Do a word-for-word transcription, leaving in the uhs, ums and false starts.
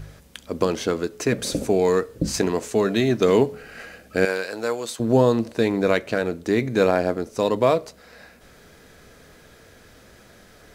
a bunch of uh, tips for Cinema four D though, uh, and there was one thing that I kind of dig that I haven't thought about.